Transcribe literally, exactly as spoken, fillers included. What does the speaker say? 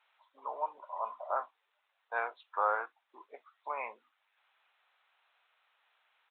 no one on earth has tried to explain.